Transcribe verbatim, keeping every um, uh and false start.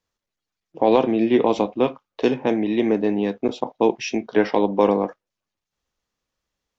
Алар милли азатлык, тел һәм милли мәдәниятне саклау өчен көрәш алып баралар.